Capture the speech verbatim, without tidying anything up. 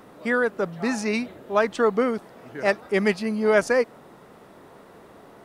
here at the busy Lytro booth yeah. at Imaging U S A.